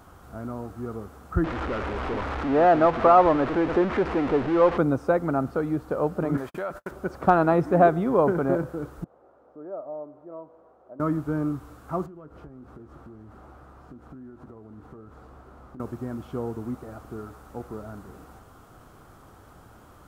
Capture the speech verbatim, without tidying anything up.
I know you have a crazy schedule, so... Yeah, no problem. It's, it's interesting because you opened the segment. I'm so used to opening the show. It's kind of nice to have you open it. So yeah, um, you know, I know you've been... How's your life changed, basically, since three years ago when you first, you know, began the show the week after Oprah ended?